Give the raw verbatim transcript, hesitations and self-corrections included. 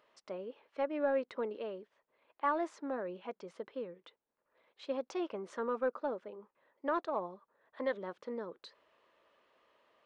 Day, February twenty-eighth, Alice Murray had disappeared. She had taken some of her clothing, not all, and had left a note.